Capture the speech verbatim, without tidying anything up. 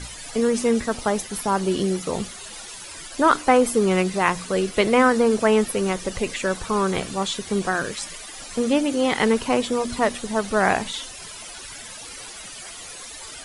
and resumed her place beside the easel. Not facing it exactly, but now and then glancing at the picture upon it while she conversed, and giving it an occasional touch with her brush.